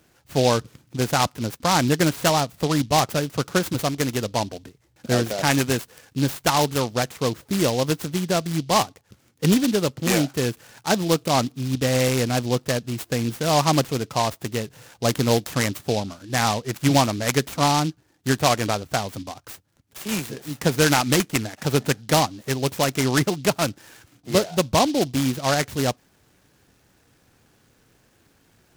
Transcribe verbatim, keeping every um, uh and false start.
for this Optimus Prime. They're going to sell out three bucks. I, for Christmas, I'm going to get a Bumblebee. There's okay. kind of this nostalgia retro feel of it's a V W bug. And even to the point yeah. is, I've looked on eBay and I've looked at these things. Oh, how much would it cost to get like an old Transformer? Now, if you want a Megatron, you're talking about a thousand bucks. Jesus, because they're not making that because it's a gun. It looks like a real gun. Yeah. But the Bumblebees are actually up.